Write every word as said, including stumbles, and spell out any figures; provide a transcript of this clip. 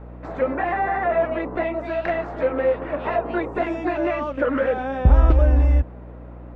Everything's an instrument. Everything's an instrument.